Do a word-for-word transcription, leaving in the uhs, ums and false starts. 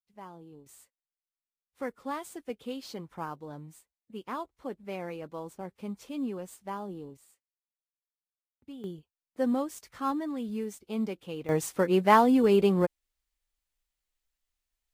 values. For classification problems, the output variables are continuous values. B. The most commonly used indicators for evaluating